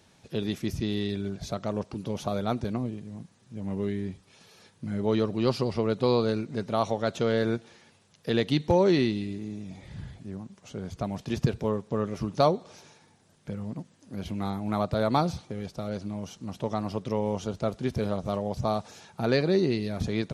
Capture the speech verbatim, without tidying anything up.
es difícil sacar los puntos adelante, ¿no? Y yo me voy me voy orgulloso sobre todo del, del trabajo que ha hecho el, el equipo y, y bueno, pues estamos tristes por, por el resultado, pero bueno, es una, una batalla más, que esta vez nos, nos toca a nosotros estar tristes, a Zaragoza alegre y a seguir